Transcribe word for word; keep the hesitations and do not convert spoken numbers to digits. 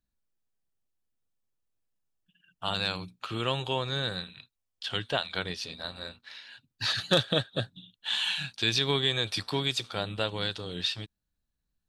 아, 내가 그런 거는 절대 안 가리지. 나는 돼지고기는 뒷고기집 간다고 해도 열심히.